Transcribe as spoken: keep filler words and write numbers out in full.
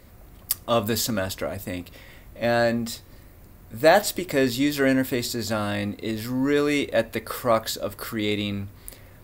of the semester, I think. And that's because user interface design is really at the crux of creating